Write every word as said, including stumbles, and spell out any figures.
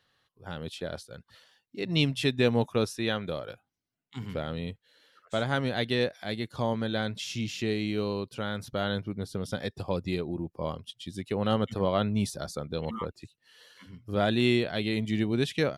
همه چی هستن. یه نیمچه دموکراسی هم داره، فهمی؟ برای همین اگه اگه کاملا شیشه‌ای و ترانسپرنت بود مثل مثلا اتحادیه اروپا، همچین چیزی که اونم اتفاقا نیست اصلا دموکراتیک، ولی اگه اینجوری بودش که